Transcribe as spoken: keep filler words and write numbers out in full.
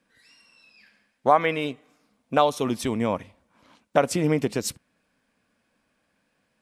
Oamenii n-au soluții uneori, dar ține minte ce-ți spun.